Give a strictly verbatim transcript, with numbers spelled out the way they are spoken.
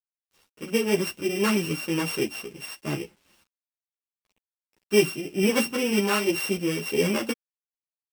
когда его воспринимали за сумасшедшего, Сталин. То есть не воспринимали всерьез. И она